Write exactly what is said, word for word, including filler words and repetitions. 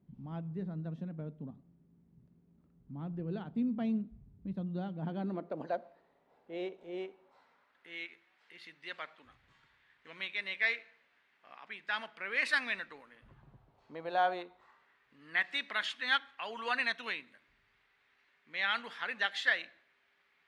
මාධ්‍ය සංදර්ශන පැවැත්වුණා. මාධ්‍යවල අතින් පයින් මේ සඳුදා ගහ ගන්න මට්ටමටත් ඒ ඒ ඒ ඒ සිද්ධියපත් වුණා. ඒක මේ කියන්නේ ඒකයි අපි ඊටාම ප්‍රවේශම් වෙන්නට ඕනේ. මේ වෙලාවේ නැති ප්‍රශ්නයක් අවුලවන්නේ නැතුව ඉන්න. මේ ආණ්ඩු හරි දක්ෂයි